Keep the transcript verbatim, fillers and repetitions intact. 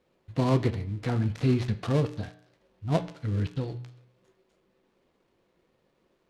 Bargaining guarantees a process, not a result.